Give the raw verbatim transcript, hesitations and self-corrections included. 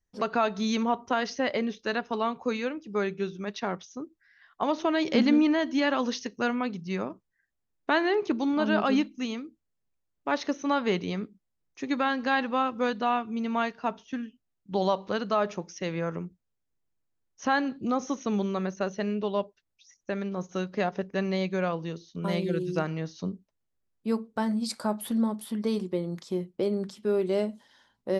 mutlaka giyeyim. Hatta işte en üstlere falan koyuyorum ki böyle gözüme çarpsın. Ama sonra Hı elim hı, yine diğer alıştıklarıma gidiyor. Ben dedim ki bunları anladım. ayıklayayım, başkasına vereyim. Çünkü ben galiba böyle daha minimal kapsül dolapları daha çok seviyorum. Sen nasılsın bununla mesela? Senin dolap sistemin nasıl? Kıyafetlerini neye göre alıyorsun? Neye göre Ay, düzenliyorsun? yok ben hiç kapsül mapsül değil benimki. Benimki böyle